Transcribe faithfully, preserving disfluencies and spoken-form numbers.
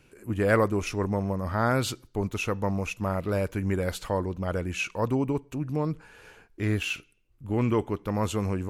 Ugye eladósorban van a ház, pontosabban most már lehet, hogy mire ezt hallod, már el is adódott, úgymond, és gondolkodtam azon, hogy